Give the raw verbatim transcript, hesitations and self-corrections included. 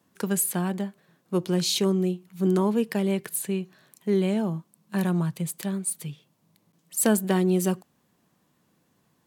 сада, воплощенный в новой коллекции Leo «Ароматы странствий». Создание закона